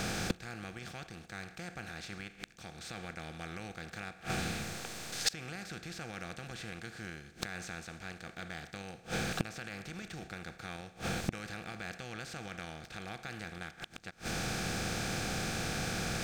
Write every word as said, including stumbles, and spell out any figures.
ทุกท่านมาวิเคราะห์ถึงการแก้ปัญหาชีวิตของซาวาดอร์มาโลกันครับสิ่งแรกสุดที่ซาวาดอร์ต้องเผชิญก็คือการสานสัมพันธ์กับอัลเบโตนักแสดงที่ไม่ถูกกันกับเขาโดยทั้งอัลเบโตและซาวาดอร์ทะเลาะกันอย่างหนัก